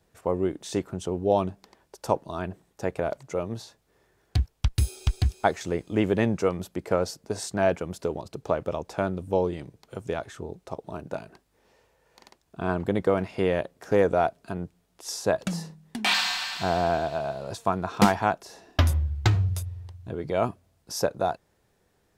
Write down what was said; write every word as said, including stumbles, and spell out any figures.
if I root sequencer one to top line, take it out of drums, actually leave it in drums because the snare drum still wants to play, but I'll turn the volume of the actual top line down. And I'm going to go in here, clear that, and set, uh, let's find the hi-hat, there we go, set that